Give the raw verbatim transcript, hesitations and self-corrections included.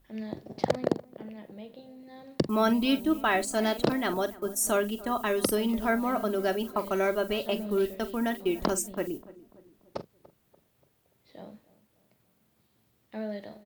মন্দিৰটো পাৰ্শ্বনাথৰ নামত উৎসৰ্গিত আৰু জৈন ধৰ্মৰ অনুগামীসকলৰ বাবে এক গুৰুত্বপূৰ্ণ তীৰ্থস্থলী।